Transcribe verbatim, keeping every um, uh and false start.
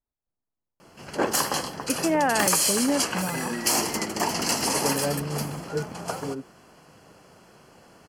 ¿Ese era el Tamer? No, no.